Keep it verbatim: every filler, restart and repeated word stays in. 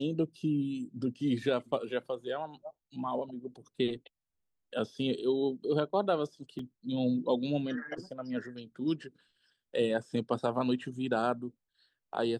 do que, do que já, fa- já fazer uma- mal, amigo, porque assim, eu, eu recordava assim que em um- algum momento assim, na minha juventude, é, assim, eu passava a noite virado, aí